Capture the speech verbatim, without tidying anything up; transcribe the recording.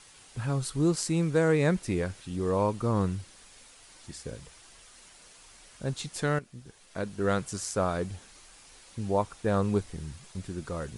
"The house will seem very empty after you are all gone," she said. And she turned at Durrance's side and walked down with him into the garden.